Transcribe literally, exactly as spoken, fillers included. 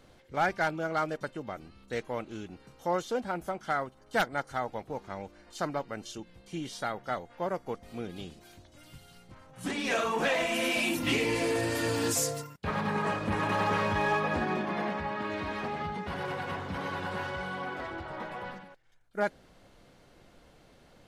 รายการเมืองลาวในปัจจุบันแต่ก่อนอื่นขอเชิญท่านฟังข่าวจากนักข่าวของพวกเขาสำหรับวันศุกร์ที่ยี่สิบเก้ากรกฎาคมมื้อนี้ วี โอ เอ Newsรัฐ